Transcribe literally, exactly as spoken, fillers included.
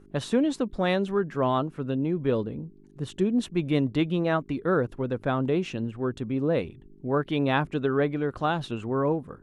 As soon as the plans were drawn for the new building, the students began digging out the earth where the foundations were to be laid, working after the regular classes were over.